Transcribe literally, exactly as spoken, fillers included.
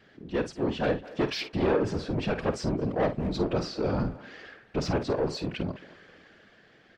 Jetzt, wo ich halt jetzt stehe, ist es für mich halt trotzdem in Ordnung, so dass äh, das halt so aussieht. Ja.